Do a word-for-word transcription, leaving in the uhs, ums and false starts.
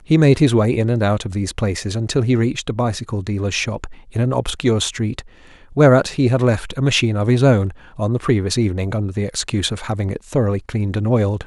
He made his way in and out of these places until he reached a bicycle dealer's shop in an obscure street, whereat he had left a machine of his own on the previous evening under the excuse of having it thoroughly cleaned and oiled.